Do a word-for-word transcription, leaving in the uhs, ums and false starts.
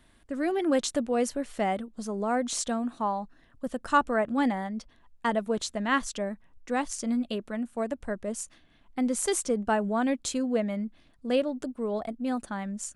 The room in which the boys were fed was a large stone hall, with a copper at one end, out of which the master, dressed in an apron for the purpose, and assisted by one or two women, ladled the gruel at mealtimes.